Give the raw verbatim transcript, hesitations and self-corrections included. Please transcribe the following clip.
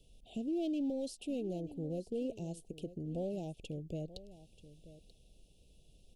"Have you any more string, Uncle Wiggily?" asked the kitten boy after a bit.